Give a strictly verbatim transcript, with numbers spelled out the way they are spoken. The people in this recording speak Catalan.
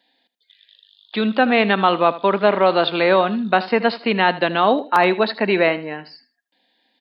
Juntament amb el vapor de Rodes León va ser destinat de nou a aigües caribenyes.